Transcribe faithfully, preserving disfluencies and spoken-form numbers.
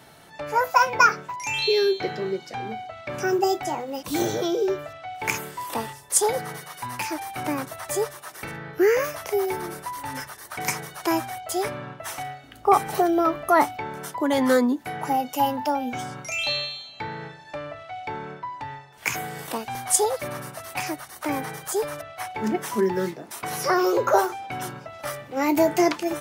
風船だ。ピューンって飛んでっちゃうね。飛んでっちゃうね。形、形、まず形。こ、このこれ。これ何？これテントウムシ。形、形。あれ、これなんだ？三個。丸立て。